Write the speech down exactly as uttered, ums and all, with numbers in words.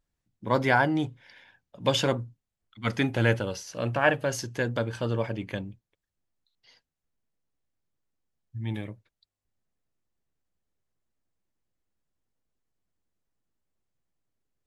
راضية عني. بشرب كوبايتين تلاتة بس، انت عارف بقى الستات بقى بيخلوا الواحد يتجنن. مين يا رب؟